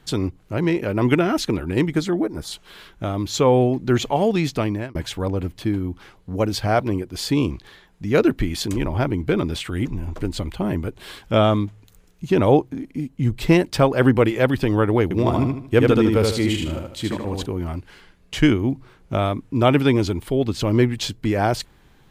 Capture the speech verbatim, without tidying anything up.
and I may, and I'm going to ask them their name because they're a witness. Um, so there's all these dynamics relative to what is happening at the scene. The other piece, and, you know, having been on the street, and it's been some time, but, um, you know, you can't tell everybody everything right away. One, you haven't done the investigation, uh, so you don't know what's going on. Two, um, not everything is unfolded, so I maybe just be asked,